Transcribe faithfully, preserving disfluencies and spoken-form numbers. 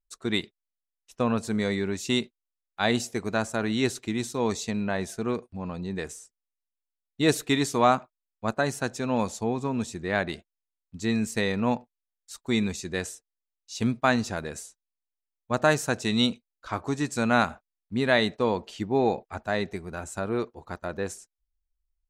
作り、人の罪を許し、愛してくださるイエス・キリストを信頼する者にです。イエス・キリストは私たちの創造主であり、人生の救い主です。審判者です。私たちに確実な未来と希望を与えてくださるお方です。